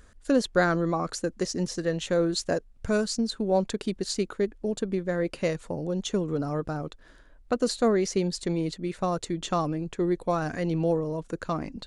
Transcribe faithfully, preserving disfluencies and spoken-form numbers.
Phyllis Brown remarks that this incident shows that persons who want to keep a secret ought to be very careful when children are about, but the story seems to me to be far too charming to require any moral of the kind.